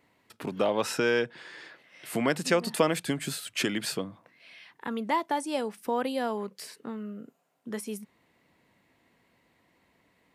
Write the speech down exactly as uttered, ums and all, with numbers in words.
Продава се. В момента цялото да. това нещо им чувство, че липсва. Ами да, тази еуфория от м- да си